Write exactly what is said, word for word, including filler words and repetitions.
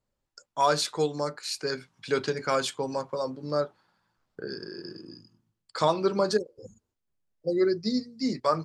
aşık olmak, işte platonik aşık olmak falan bunlar, eee, kandırmaca. Bana göre değil, değil. Ben